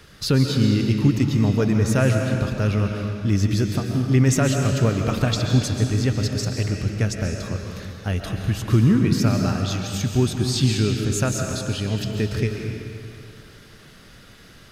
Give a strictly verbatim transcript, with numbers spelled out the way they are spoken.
personnes qui écoutent et qui m'envoient des messages ou qui partagent les épisodes, enfin les messages, enfin, tu vois, les partages c'est cool, ça fait plaisir parce que ça aide le podcast à être, à être plus connu et ça, bah, je suppose que si je fais ça c'est parce que j'ai envie d'être